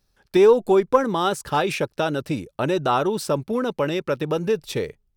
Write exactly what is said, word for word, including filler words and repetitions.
તેઓ કોઈપણ માંસ ખાઈ શકતા નથી અને દારૂ સંપૂર્ણપણે પ્રતિબંધિત છે.